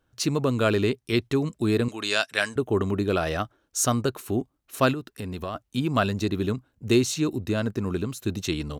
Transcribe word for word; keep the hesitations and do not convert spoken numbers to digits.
പശ്ചിമബംഗാളിലെ ഏറ്റവും ഉയരം കൂടിയ രണ്ട് കൊടുമുടികളായ സന്ദക്ഫു, ഫലുത് എന്നിവ ഈ മലഞ്ചെരിവിലും ദേശീയോദ്യാനത്തിനുള്ളിലും സ്ഥിതി ചെയ്യുന്നു.